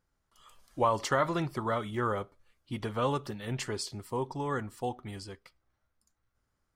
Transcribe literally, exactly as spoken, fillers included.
While traveling throughout Europe, he developed an interest in folklore and folk music.